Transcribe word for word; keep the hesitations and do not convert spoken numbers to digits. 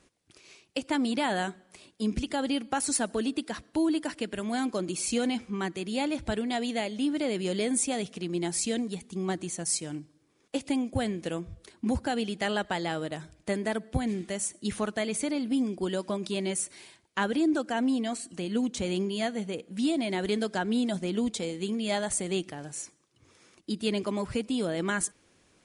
Esta mirada implica abrir pasos a políticas públicas que promuevan condiciones materiales para una vida libre de violencia, discriminación y estigmatización. Este encuentro busca habilitar la palabra, tender puentes y fortalecer el vínculo con quienes, abriendo caminos de lucha y dignidad desde, vienen abriendo caminos de lucha y de dignidad hace décadas. Y tienen como objetivo, además,